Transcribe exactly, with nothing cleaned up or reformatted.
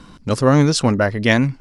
Nothing wrong with this one back again.